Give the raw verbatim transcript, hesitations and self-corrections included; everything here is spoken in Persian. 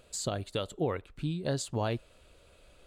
psych dot org. P S Y